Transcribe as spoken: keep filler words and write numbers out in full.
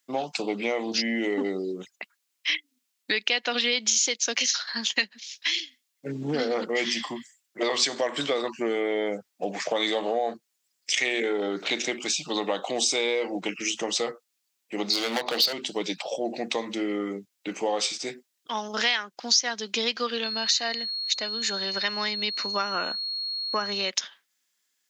Non, t'aurais bien voulu... Euh... Le quatorze juillet mille sept cent quatre-vingt-neuf. ouais, ouais, du coup. Alors, si on parle plus, par exemple... Euh... Bon, je prends un exemple vraiment très, euh, très, très précis. Par exemple, un concert ou quelque chose comme ça. Il y aurait des événements comme ça où tu aurais été trop contente de, de pouvoir assister. En vrai, un concert de Grégory Le Marchal, je t'avoue, j'aurais vraiment aimé pouvoir, euh, pouvoir y être.